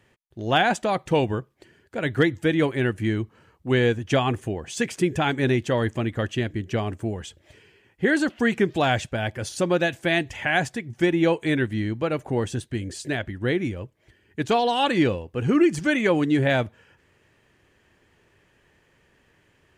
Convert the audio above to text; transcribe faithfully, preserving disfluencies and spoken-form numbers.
last October. Got a great video interview with John Force, sixteen-time N H R A Funny Car Champion John Force. Here's a freaking flashback of some of that fantastic video interview, but of course, this being Snappy Radio, it's all audio. But who needs video when you have